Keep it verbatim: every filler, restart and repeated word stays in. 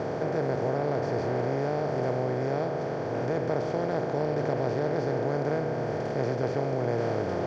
Mejorar la accesibilidad y la movilidad de personas con discapacidad que se encuentren en situación vulnerable.